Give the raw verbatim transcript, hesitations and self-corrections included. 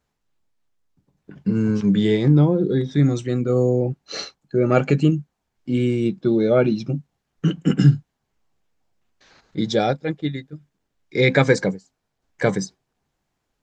Mm, bien, ¿no? Hoy estuvimos viendo, tuve marketing y tuve barismo y ya tranquilito. Eh, cafés, cafés, cafés.